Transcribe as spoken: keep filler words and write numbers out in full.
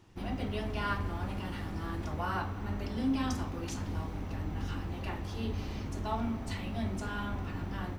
ไม่เป็นเรื่องยากเนาะในการหางานแต่ว่ามันเป็นเรื่องยากสำหรับบริษัทเราเหมือนกันนะคะในการที่จะต้องใช้เงินจ้างพนักงาน